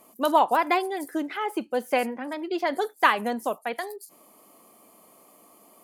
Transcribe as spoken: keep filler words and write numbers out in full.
มาบอกว่าได้เงินคืน ห้าสิบเปอร์เซ็นต์ ทั้งๆที่ดิฉันเพิ่งจ่ายเงินสดไปตั้ง